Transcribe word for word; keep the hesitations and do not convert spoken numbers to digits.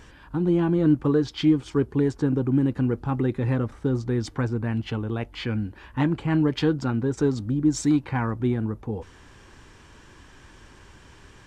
and the army and police chiefs replaced in the Dominican Republic ahead of Thursday's presidential election. I'm Ken Richards, and this is B B C Caribbean Report.